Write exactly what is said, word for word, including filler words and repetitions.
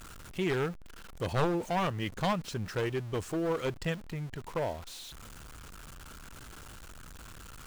Here, the whole army concentrated before attempting to cross.